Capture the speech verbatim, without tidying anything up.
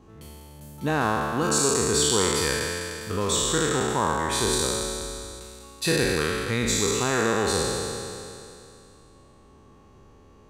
Now, let's look at the spray tip, the most critical part of your system. Typically, paints with higher levels of